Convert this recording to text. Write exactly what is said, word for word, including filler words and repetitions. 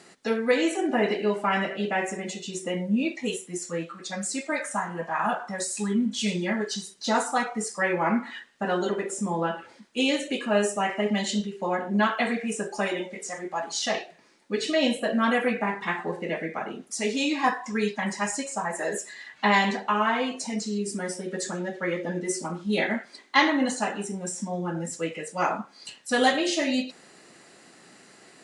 The reason though that you'll find that eBags have introduced their new piece this week, which I'm super excited about, their Slim Junior, which is just like this grey one, but a little bit smaller, is because, like they've mentioned before, not every piece of clothing fits everybody's shape, which means that not every backpack will fit everybody. So here you have three fantastic sizes, and I tend to use mostly between the three of them this one here, and I'm going to start using the small one this week as well. So let me show you